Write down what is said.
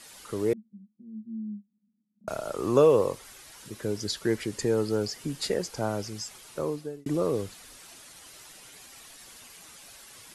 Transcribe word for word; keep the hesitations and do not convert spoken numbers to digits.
correct, uh, love, because the scripture tells us he chastises those that he loves.